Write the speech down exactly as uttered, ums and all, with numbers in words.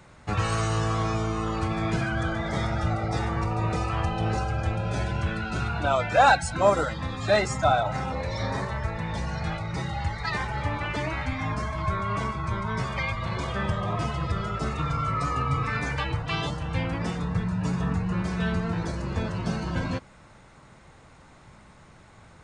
Now that's motoring, J style.